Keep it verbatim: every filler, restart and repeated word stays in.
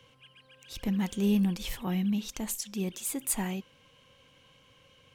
Ich bin Madeleine und ich freue mich, dass du dir diese Zeit